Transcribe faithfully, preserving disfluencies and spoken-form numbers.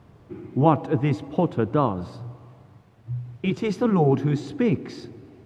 what this potter does. It is the Lord who speaks.